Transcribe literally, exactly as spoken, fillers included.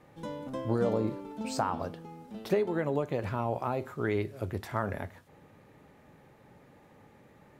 really solid. Today we're going to look at how I create a guitar neck.